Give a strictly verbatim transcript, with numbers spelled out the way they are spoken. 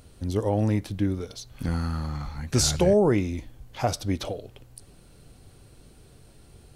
are only to do this. Oh, I got the story it. has to be told.